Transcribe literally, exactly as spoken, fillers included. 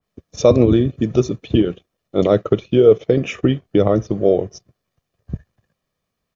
Suddenly he disappeared, and I could hear a faint shriek behind the walls.